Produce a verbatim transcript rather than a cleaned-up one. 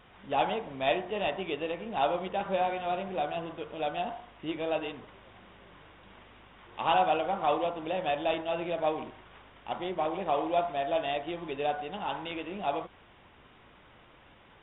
යමෙක් මැරිච්ච නැති ගෙදරකින් අවමිටක් හොයාගෙන වරින් ළමයා ළමයා සිහි කරලා දෙන්න. අහලා බලපන් කවුරුවත් උඹලා මැරිලා ඉන්නවද කියලා පවුලේ. අපේ පවුලේ කවුරුවත් මැරිලා නැහැ කියපු ගෙදරක් තියෙනවා. අන්නේ ගෙදරින් අව